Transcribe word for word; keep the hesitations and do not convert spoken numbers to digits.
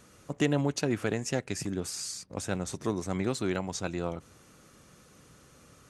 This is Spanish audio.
No tiene mucha diferencia que si los, o sea, nosotros los amigos hubiéramos salido a